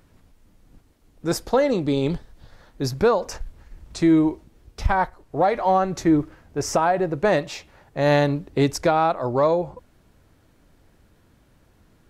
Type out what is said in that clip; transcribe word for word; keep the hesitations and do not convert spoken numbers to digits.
This planing beam is built to tack right onto the side of the bench, and it's got a row